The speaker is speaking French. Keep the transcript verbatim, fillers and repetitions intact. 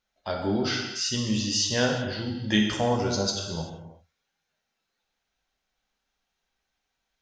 À gauche, six musiciens jouent d'étranges instruments.